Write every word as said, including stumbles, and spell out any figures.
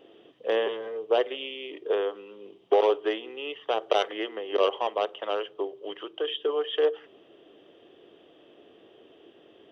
ولی واضحی نیست و بقیه معیارها هم باید کنارش به وجود داشته باشه.